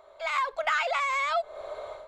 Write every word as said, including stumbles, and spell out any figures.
แล้วก็ได้แล้ว